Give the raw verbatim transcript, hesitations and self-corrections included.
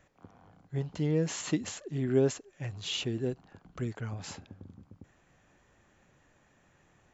windier seats areas and shaded playgrounds